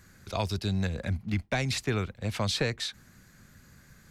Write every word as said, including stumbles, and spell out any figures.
Altijd een, een die pijnstiller hè, van seks.